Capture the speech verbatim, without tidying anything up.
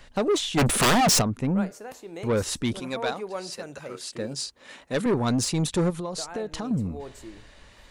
I wish you'd find something right, so that's your mix. Worth speaking about, said the hostess. Everyone seems to have lost their tongue.